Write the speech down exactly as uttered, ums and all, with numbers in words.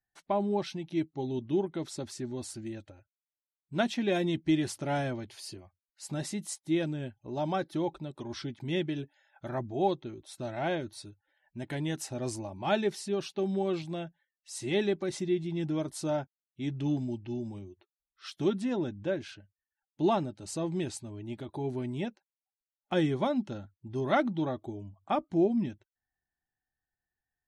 в помощники полудурков со всего света. Начали они перестраивать все, сносить стены, ломать окна, крушить мебель, работают, стараются. Наконец разломали все, что можно, сели посередине дворца и думу думают. Что делать дальше? Плана-то совместного никакого нет. А Иван-то, дурак дураком, а помнит.